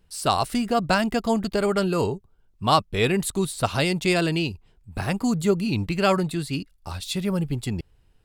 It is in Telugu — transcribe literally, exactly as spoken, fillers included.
సాఫీగా బ్యాంక్ ఎకౌంటు తెరవడంలో మా పేరెంట్స్కు సహాయం చేయాలని బ్యాంకు ఉద్యోగి ఇంటికి రావడం చూసి ఆశ్చర్యమనిపించింది.